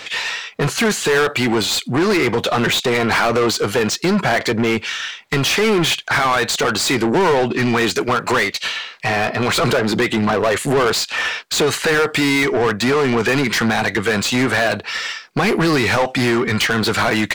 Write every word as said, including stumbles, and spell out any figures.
And through therapy was really able to understand how those events impacted me and changed how I'd started to see the world in ways that weren't great uh, and were sometimes making my life worse. So therapy or dealing with any traumatic events you've had might really help you in terms of how you